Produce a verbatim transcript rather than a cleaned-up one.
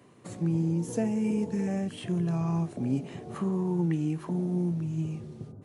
Me say that you love me, fool me, fool me.